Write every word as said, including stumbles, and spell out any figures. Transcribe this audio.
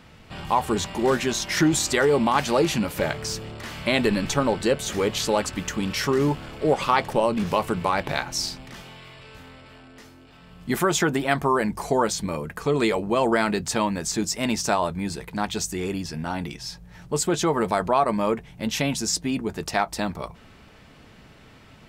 offers gorgeous true stereo modulation effects, and an internal dip switch selects between true or high-quality buffered bypass. You first heard the Emperor in chorus mode, clearly a well-rounded tone that suits any style of music, not just the eighties and nineties. Let's switch over to vibrato mode and change the speed with the tap tempo.